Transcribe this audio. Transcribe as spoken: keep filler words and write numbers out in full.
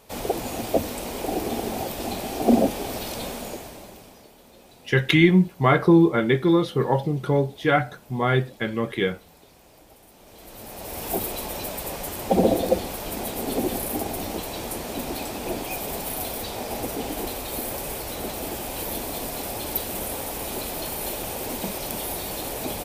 Joachim, Michael and Nicholas were often called Jack, Mike and Nokia.